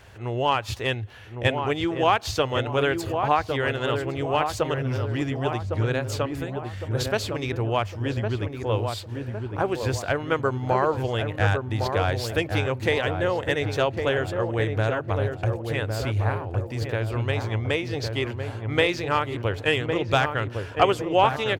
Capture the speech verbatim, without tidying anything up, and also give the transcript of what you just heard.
and watched. And and when you watch someone, whether it's hockey or anything else, when you watch someone who's really, really good at something, and especially when you get to watch really, really close, I was just, I remember marveling at these guys, thinking, okay, I know N H L players are way better, but I, I can't see how. Like, these guys are amazing, amazing skaters, amazing hockey players. Anyway, a little background. I was walking